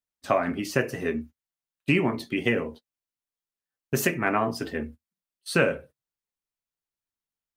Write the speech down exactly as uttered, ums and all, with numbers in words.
time he said to him, "Do you want to be healed?" The sick man answered him, "Sir,